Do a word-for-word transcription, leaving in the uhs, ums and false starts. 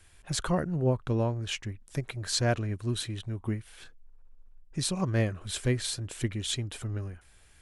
As Carton walked along the street, thinking sadly of Lucy's new grief, he saw a man whose face and figure seemed familiar.